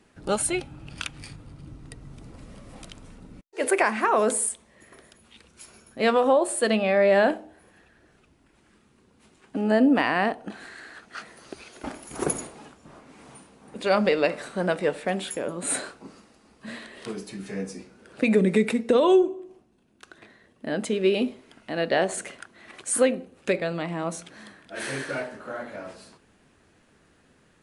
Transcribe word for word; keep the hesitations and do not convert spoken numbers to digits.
We'll see. It's like a house. We have a whole sitting area. And then Matt. Don't be like one of your French girls. It was too fancy. We're gonna get kicked out. And a T V and a desk. This is like bigger than my house. I take back the crack house.